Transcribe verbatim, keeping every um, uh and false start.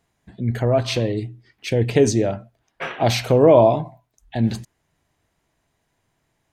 in Karachay, Cherkessia, Ashkoroa, and